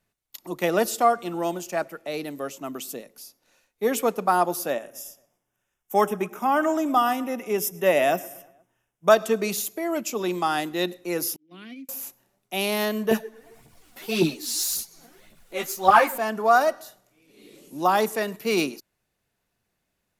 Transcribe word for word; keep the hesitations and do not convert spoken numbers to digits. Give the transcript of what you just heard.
Okay, let's start in Romans chapter eight and verse number six. Here's what the Bible says. For to be carnally minded is death, but to be spiritually minded is life and peace. It's life and what? Peace. Life and peace.